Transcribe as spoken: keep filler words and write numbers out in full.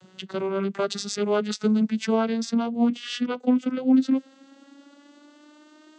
și cărora le place să se roage stând în picioare în sinagogi și la colțurile uliților.